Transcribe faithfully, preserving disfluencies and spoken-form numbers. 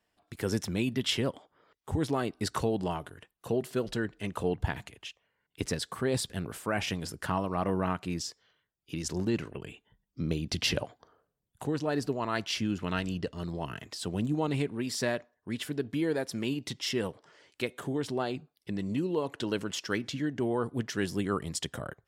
because it's made to chill. Coors Light is cold lagered, cold filtered, and cold packaged. It's as crisp and refreshing as the Colorado Rockies. It is literally made to chill. Coors Light is the one I choose when I need to unwind. So when you want to hit reset, reach for the beer that's made to chill. Get Coors Light in the new look delivered straight to your door with Drizzly or Instacart.